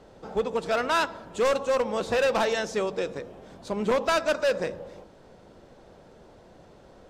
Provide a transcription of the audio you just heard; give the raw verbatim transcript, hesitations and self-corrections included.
खुद कुछ करना, चोर चोर मौसेरे भाई ऐसे होते थे, समझौता करते थे।